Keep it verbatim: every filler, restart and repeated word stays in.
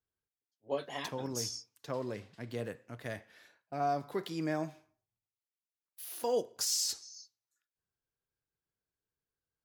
what happens. Totally. Totally. I get it. Okay. Uh, quick email. Folks,